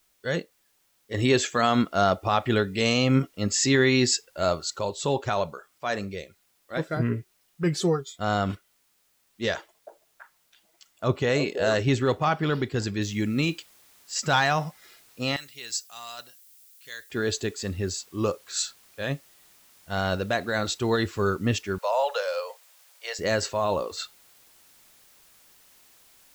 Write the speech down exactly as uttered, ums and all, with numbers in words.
right? And he is from a popular game and series. Uh, it's called Soul Calibur, fighting game, right? Okay. Mm-hmm. Big swords. Um, yeah. Okay. Uh, he's real popular because of his unique style and his odd characteristics in his looks. Okay. Uh, the background story for Mister Baldo is as follows.